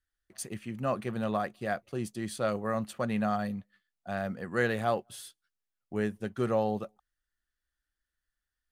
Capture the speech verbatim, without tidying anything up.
If you've not given a like yet, please do so. We're on twenty-nine. Um, it really helps with the good old